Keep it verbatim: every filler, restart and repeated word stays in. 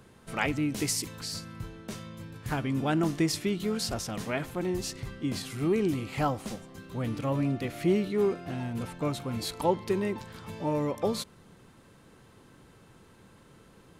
Friday the sixth. Having one of these figures as a reference is really helpful when drawing the figure and of course when sculpting it, or also